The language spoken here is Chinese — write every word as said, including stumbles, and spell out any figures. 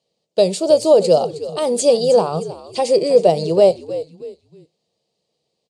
本书的作者岸见一郎，他是日本一位